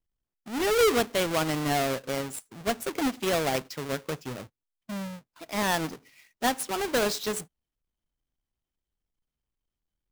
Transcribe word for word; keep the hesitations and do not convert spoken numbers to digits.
really what they want to know is, what's it going to feel like to work with you? Mm. And that's one of those just